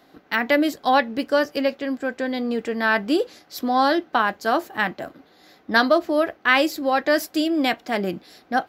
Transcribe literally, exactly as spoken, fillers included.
Atom is odd because electron, proton and neutron are the small parts of atom. Number four, ice, water, steam, naphthalene. Now